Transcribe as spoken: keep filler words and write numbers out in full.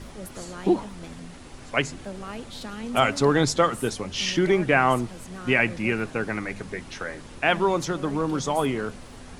was the light Ooh. of men. Spicy. The light shines. All right, so we're going to start with this one. Shooting down the idea that they're going to make a big trade. Everyone's heard the rumors all year.